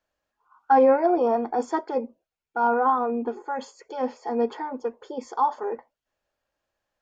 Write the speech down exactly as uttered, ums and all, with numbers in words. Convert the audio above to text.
Aurelian accepted Bahram the First's gifts and the terms of peace offered.